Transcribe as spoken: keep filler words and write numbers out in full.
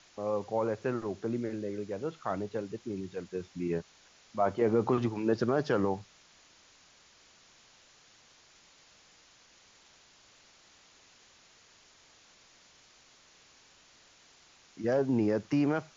Call ऐसे locally मिलने के लिए किया था, कुछ खाने चलते पीने चलते इसलिए। बाकी अगर कुछ घूमने चलना है चलो। यार नियति में